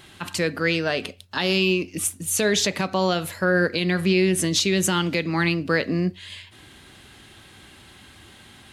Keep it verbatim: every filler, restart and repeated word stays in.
have to agree. Like, I searched a couple of her interviews, and she was on Good Morning Britain.